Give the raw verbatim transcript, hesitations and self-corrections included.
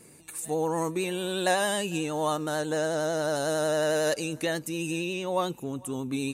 يكفر بالله وملائكته وكتبه